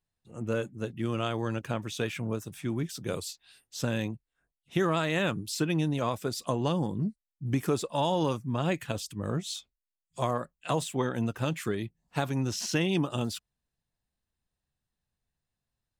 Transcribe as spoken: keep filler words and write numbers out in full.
that that you and I were in a conversation with a few weeks ago, saying, here I am sitting in the office alone because all of my customers are elsewhere in the country having the same unscripted